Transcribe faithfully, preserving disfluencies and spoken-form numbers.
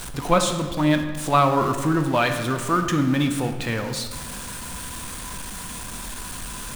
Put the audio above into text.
The quest of the plant, flower, or fruit of life is referred to in many folk tales.